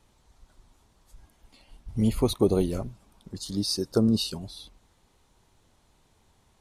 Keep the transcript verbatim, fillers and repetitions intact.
Myphos Quadrilla utilise cette omniscience.